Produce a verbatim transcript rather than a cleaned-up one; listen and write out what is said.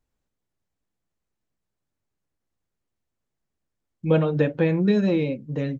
Bueno, depende de, del